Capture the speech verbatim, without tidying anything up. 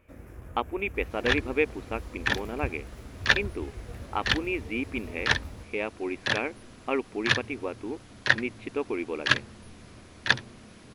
আপুনি পেছাদাৰীভাৱে পোছাক পিন্ধিব নালাগে, কিন্তু আপুনি যি পিন্ধে সেয়া পৰিষ্কাৰ আৰু পৰিপাটি হোৱাটো নিশ্চিত কৰিব লাগে।